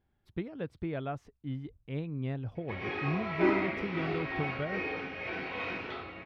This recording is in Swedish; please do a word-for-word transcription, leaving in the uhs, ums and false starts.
Spelet spelas i Ängelholm nionde till tionde oktober.